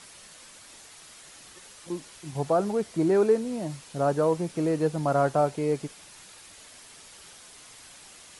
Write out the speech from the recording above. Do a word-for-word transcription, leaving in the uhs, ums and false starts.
तो भोपाल में कोई किले उले नहीं है, राजाओं के किले जैसे मराठा के कि-